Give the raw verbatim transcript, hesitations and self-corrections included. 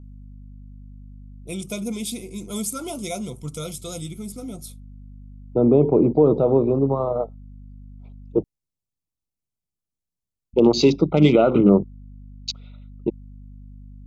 Ele literalmente é um ensinamento, tá ligado, meu? Por trás de toda a lírica é um ensinamento. Também, pô. E, pô, eu tava ouvindo uma... Eu, eu não sei se tu tá ligado, meu.